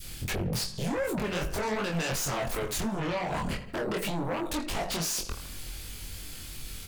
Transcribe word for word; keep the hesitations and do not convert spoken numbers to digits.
You've been a thorn in their side for too long, and if you want to catch a sp-